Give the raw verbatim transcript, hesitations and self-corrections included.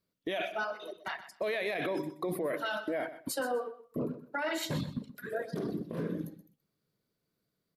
Yeah. About the impact. Oh yeah, yeah. Go go for it. Um, yeah. So, Raj.